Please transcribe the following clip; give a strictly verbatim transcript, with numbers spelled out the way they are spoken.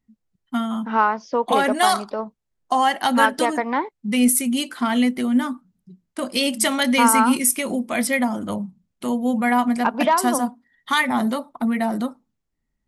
हाँ। हाँ सोख और लेगा ना, पानी तो। और अगर हाँ क्या तुम करना है। देसी घी खा लेते हो ना, तो एक चम्मच हाँ देसी घी हाँ। इसके ऊपर से डाल दो। तो वो बड़ा मतलब अभी डाल अच्छा दूं। सा। हाँ डाल दो, अभी डाल दो।